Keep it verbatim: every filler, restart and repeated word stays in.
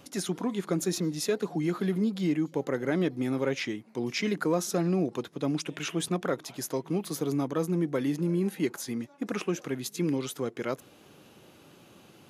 Эти супруги в конце семидесятых уехали в Нигерию по программе обмена врачей. Получили колоссальный опыт, потому что пришлось на практике столкнуться с разнообразными болезнями и инфекциями, и пришлось провести множество операций.